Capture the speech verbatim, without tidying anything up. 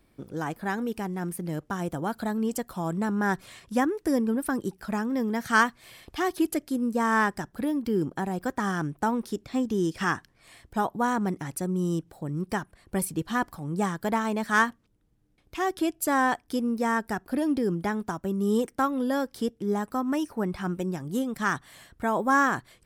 หลายครั้งมีการนำเสนอไปแต่ว่าครั้งนี้จะขอนำมาย้ำเตือนคุณผู้ฟังอีกครั้งหนึ่งนะคะถ้าคิดจะกินยากับเครื่องดื่มอะไรก็ตามต้องคิดให้ดีค่ะเพราะว่ามันอาจจะมีผลกับประสิทธิภาพของยาก็ได้นะคะถ้าคิดจะกินยากับเครื่องดื่มดังต่อไปนี้ต้องเลิกคิดแล้วก็ไม่ควรทำเป็นอย่างยิ่งค่ะเพราะว่า